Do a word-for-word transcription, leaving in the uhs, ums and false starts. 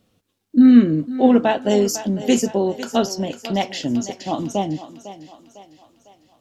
Mm, all about those invisible cosmic connections at Trottens End.